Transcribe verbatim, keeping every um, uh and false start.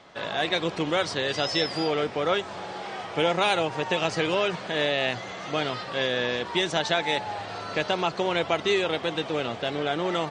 Hay que acostumbrarse, es así el fútbol hoy por hoy, pero es raro, festejas el gol, eh, bueno, eh, piensa ya que, que estás más cómodo en el partido y de repente bueno, te anulan uno.